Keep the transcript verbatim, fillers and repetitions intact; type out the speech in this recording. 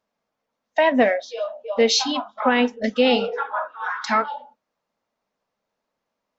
Feathers, the sheep cried again. Tut!